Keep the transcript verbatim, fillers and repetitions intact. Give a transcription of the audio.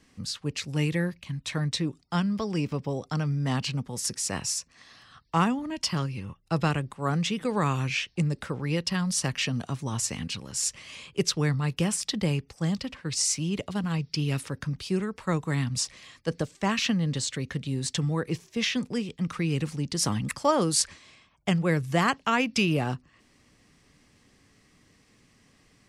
which later can turn to unbelievable, unimaginable success. I want to tell you about a grungy garage in the Koreatown section of Los Angeles. It's where my guest today planted her seed of an idea for computer programs that the fashion industry could use to more efficiently and creatively design clothes, and where that idea